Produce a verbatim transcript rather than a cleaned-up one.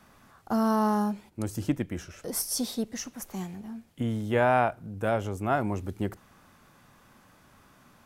А... Но стихи ты пишешь? Стихи пишу постоянно, да. И я даже знаю, может быть, некоторые...